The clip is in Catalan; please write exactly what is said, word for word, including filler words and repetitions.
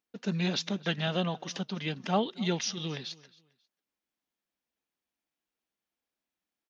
També ha estat danyada en el costat oriental i el sud-oest.